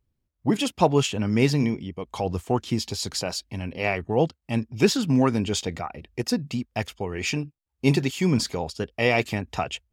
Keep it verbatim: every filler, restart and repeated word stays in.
We've just published an amazing new ebook called The Four Keys to Success in an A I World, and this is more than just a guide. It's a deep exploration into the human skills that A I can't touch